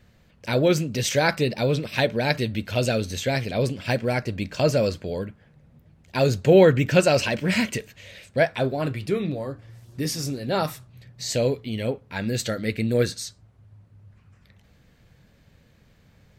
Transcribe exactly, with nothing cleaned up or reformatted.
I wasn't distracted. I wasn't hyperactive because I was distracted. I wasn't hyperactive because I was bored. I was bored because I was hyperactive, right? I want to be doing more. This isn't enough. So, you know, I'm going to start making noises.